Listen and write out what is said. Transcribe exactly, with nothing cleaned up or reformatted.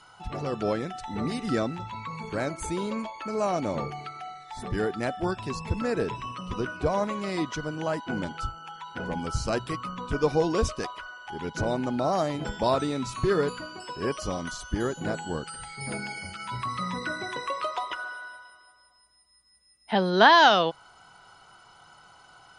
Clairvoyant medium Francine Milano. Spirit Network is committed to the dawning age of enlightenment. From the psychic to the holistic, if it's on the mind, body, and spirit, it's on Spirit Network. Hello.